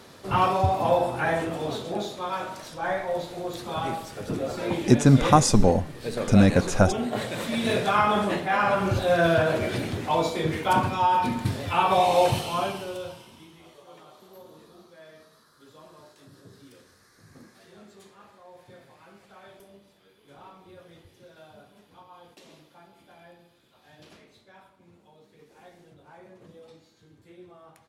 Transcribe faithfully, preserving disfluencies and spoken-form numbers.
It's impossible to make a test.